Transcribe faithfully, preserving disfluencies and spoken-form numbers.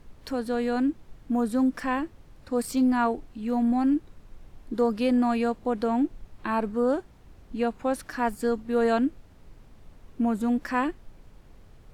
थजयन मजुंखा थसिङाव Yemen दगेनयपदं आरबो यफसखाजोबयन मजुंखा